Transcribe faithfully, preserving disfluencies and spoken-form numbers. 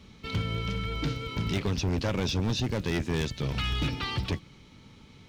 Y con su guitarra y su música te dice esto.